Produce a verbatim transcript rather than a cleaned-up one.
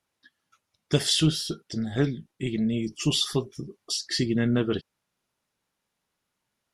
Tafsut tenḥel, igenni yettusfeḍ seg usigna n aberkan.